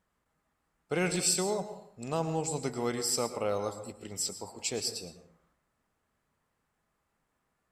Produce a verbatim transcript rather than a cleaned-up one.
Прежде всего, нам нужно договориться о правилах и принципах участия.